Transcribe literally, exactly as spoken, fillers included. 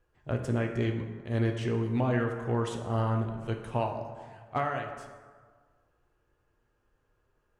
uh, tonight. Dave and it's Joey Meyer, of course, on the call. All right.